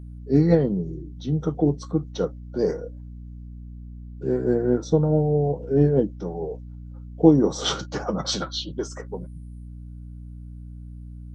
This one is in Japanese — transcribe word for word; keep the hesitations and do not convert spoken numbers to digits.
エーアイ に人格を作っちゃって、でその エーアイ と恋をするって話らしいですけどね。